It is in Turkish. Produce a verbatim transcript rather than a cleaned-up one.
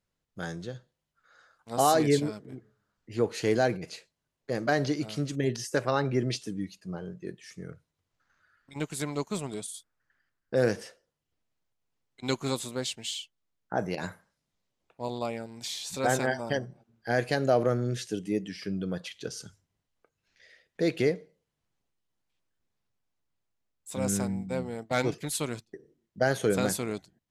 bence. A Nasıl geç abi? yirmi yok şeyler geç. Yani bence Ha. ikinci mecliste falan girmiştir büyük ihtimalle diye düşünüyorum. bin dokuz yüz yirmi dokuz mu diyorsun? Evet. bin dokuz yüz otuz beşmiş. Hadi ya. Vallahi yanlış. Sıra Ben sende abi. erken erken davranılmıştır diye düşündüm açıkçası. Peki. Sıra sende Hmm, mi? Ben dur. kim soruyordu? Ben soruyorum Sen ben. soruyordun.